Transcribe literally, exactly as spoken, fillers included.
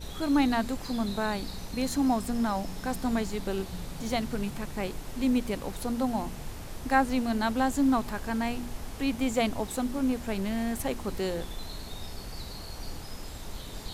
फोरमायना दुखु मोनबाय, बे समाव जोंनाव कास्टमाइजेबल डिजाइनफोरनि थाखाय लिमिटेड अपशन दङ। गाज्रि मोनाब्ला जोंनाव थाखानाय प्रि-डिजाइन अपशनफोरनिफ्रायनो सायख'दो।